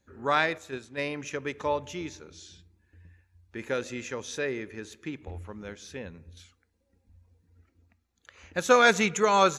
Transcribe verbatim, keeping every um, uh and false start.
writes, his name shall be called Jesus, because he shall save his people from their sins. And so as he draws